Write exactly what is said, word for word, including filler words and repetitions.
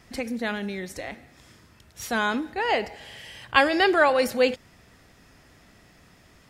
takes me down on New Year's Day? Some. Good. I remember always waking